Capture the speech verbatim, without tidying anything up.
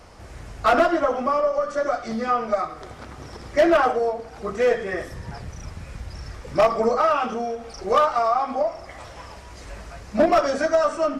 anabira kumalo otchedwa inyanga kenako kutete magulu a anthu wa aambo mumapezekanso